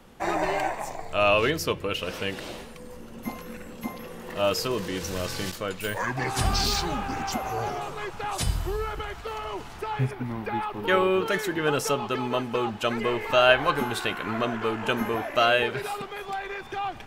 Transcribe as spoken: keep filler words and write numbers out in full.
Uh, we can still push, I think. Uh, still a beads in the last team fight, Jay. Yo, thanks for giving us sub to Mumbo Jumbo five. Welcome to Mistake Mumbo Jumbo five.